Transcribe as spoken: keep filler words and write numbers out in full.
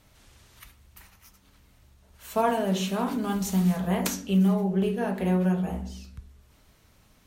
Fora d'això no ensenya res i no obliga a creure res.